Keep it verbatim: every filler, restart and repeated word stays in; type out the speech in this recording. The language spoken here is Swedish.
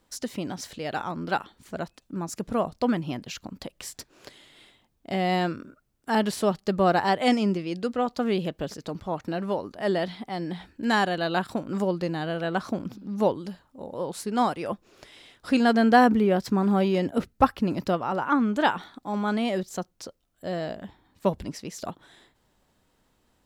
måste finnas flera andra för att man ska prata om en hederskontext. Eh, är det så att det bara är en individ, då pratar vi helt plötsligt om partnervåld eller en nära relation, våld i nära relation, våld och, och scenario. Skillnaden där blir ju att man har ju en uppbackning av alla andra. Om man är utsatt, eh, förhoppningsvis då,